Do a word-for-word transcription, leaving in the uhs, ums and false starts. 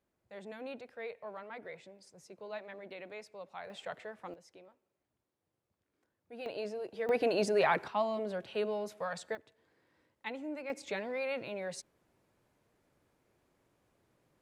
There's no need to create or run migrations. The SQLite memory database will apply the structure from the schema. We can easily, here we can easily add columns or tables for our script. Anything that gets generated in your